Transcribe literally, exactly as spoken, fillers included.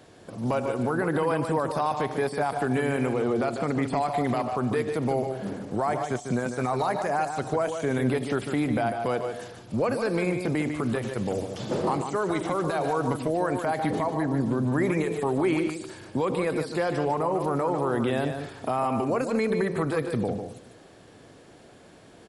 But we're going to go into our topic this afternoon. That's going to be talking about predictable righteousness. And I'd like to ask the question and get your feedback, but what does it mean to be predictable? I'm sure we've heard that word before. In fact, you've probably been reading it for weeks, looking at the schedule and over and over again. Um, but what does it mean to be predictable?